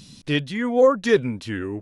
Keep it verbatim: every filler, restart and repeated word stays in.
Did you or didn't you?